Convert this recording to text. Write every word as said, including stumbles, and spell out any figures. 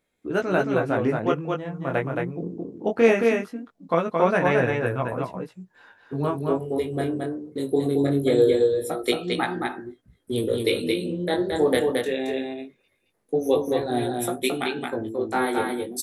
rất là nhiều giải liên quân quân mà đánh mà đánh cũng cũng ok đấy chứ, có có giải này này giải nọ đấy chứ, đúng không? Đúng không? Liên minh mình liên quân liên minh giờ phát triển mạnh mạnh, nhiều đội tuyển đến đánh vô địch khu vực nên là phát triển mạnh cùng cô ta giờ